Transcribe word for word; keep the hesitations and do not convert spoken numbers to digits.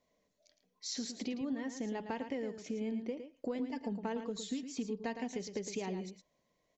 Sus tribunas en la parte de occidente cuenta con palcos suites y butacas especiales.